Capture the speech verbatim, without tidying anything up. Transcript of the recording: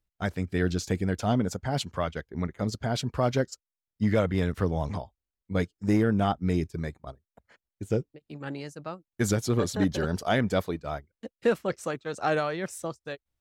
I think they are just taking their time, and it's a passion project. And when it comes to passion projects, you got to be in it for the long haul. Like, they are not made to make money. Is that making money is about? Is that supposed to be germs? I am definitely dying. It looks like germs. I know, you're so sick.